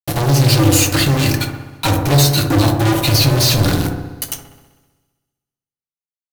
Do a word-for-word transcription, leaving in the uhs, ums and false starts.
envisageant de supprimer un poste dans leur planification nationale.